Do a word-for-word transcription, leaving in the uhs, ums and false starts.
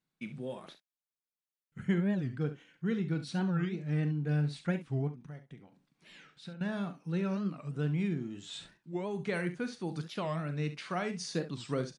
what? Really good, really good summary and uh, straightforward and practical. So now, Leon, the news. Well, Gary, first of all, to China and their trade surplus rose